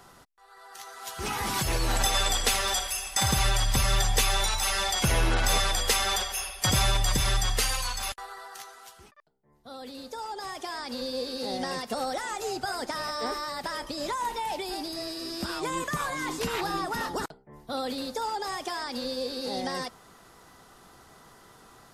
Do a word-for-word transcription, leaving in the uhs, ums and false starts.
Oli to